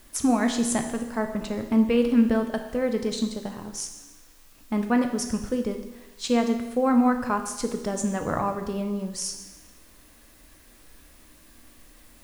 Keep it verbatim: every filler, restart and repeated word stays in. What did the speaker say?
Once more she sent for the carpenter and bade him build a third addition to the house. And when it was completed, she added four more cots to the dozen that were already in use.